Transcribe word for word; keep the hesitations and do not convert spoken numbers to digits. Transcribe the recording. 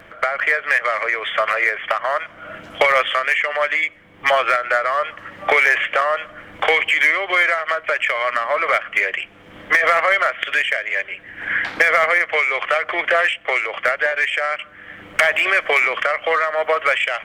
برخی از محورهای استانهای اصفهان، خراسان شمالی، مازندران، گلستان، کوهگیلویه و بویراحمد و چهارمحال و بختیاری. محورهای مسدود شریانی، محورهای پل دختر کوهدشت، پل دختر در شهر، قدیم پل دختر خرم‌آباد و شهر